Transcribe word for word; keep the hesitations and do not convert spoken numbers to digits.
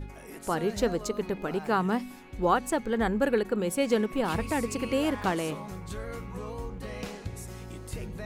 பரீட்சை வச்சுக்கிட்டு படிக்காம வாட்ஸ்அப்ல நண்பர்களுக்கு மெசேஜ் அனுப்பி அரட்டை அடிச்சுக்கிட்டே இருக்காளே.